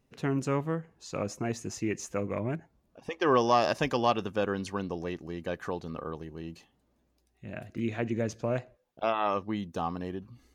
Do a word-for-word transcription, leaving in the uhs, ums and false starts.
turns over, so it's nice to see it still going. I think there were a lot. I think a lot of the veterans were in the late league. I curled in the early league. Yeah. Do you? How'd you guys play? Uh, we dominated.